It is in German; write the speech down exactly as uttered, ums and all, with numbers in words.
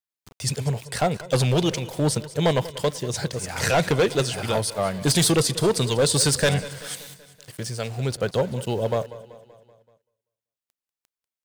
Die sind immer noch krank. Also Modric und Kroos sind immer noch trotz ihres Alters ja, kranke Weltklasse-Spieler. Ja, ist nicht so, dass sie tot sind, so weißt du, es ist kein, ich will jetzt nicht sagen Hummels bei Dortmund so, aber